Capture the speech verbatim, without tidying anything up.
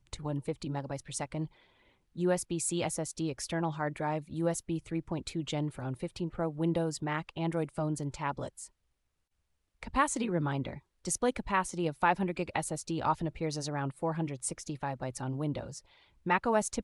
to one hundred fifty megabytes per second. U S B-C S S D external hard drive, U S B three point two Gen for iPhone fifteen Pro, Windows, Mac, Android phones, and tablets. Capacity reminder. Display capacity of five hundred gig S S D often appears as around four hundred sixty-five bytes on Windows. macOS typically